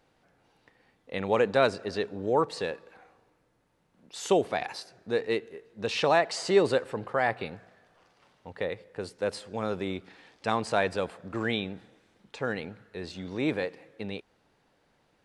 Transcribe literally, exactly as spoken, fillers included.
And what it does is it warps it so fast. The, it, the shellac seals it from cracking, okay, because that's one of the downsides of green turning, is you leave it in the